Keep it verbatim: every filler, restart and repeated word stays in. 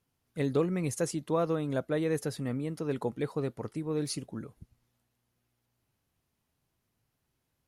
El dolmen está situado en la playa de estacionamiento del Complejo Deportivo del Círculo.